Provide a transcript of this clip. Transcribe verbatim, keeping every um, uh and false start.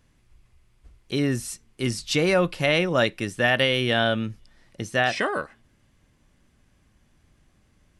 Is is Jay okay? Like, is that a um, is that sure?